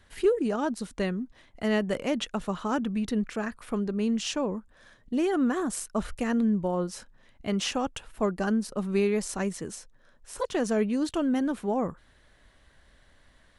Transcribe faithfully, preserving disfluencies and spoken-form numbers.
Few yards of them, and at the edge of a hard-beaten track from the main shore, lay a mass of cannon balls and shot for guns of various sizes, such as are used on men of war.